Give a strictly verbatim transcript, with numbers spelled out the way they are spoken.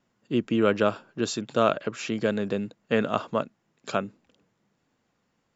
A P Rajah Jacintha Abisheganaden and Ahmad Khan